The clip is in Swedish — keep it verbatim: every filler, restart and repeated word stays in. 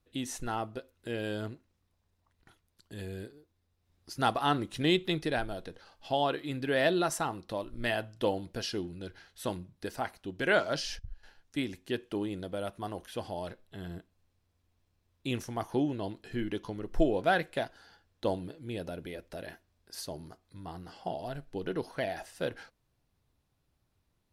i snabb eh, eh, snabb anknytning till det här mötet har individuella samtal med de personer som de facto berörs, vilket då innebär att man också har eh, information om hur det kommer att påverka de medarbetare som man har, både då chefer